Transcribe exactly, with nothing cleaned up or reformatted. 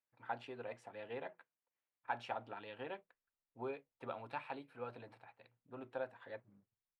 ما حدش يقدر يعكس عليها غيرك، ما حدش يعدّل عليها غيرك، وتبقى متاحة ليك في الوقت اللي أنت تحتاجه، دول التلات حاجات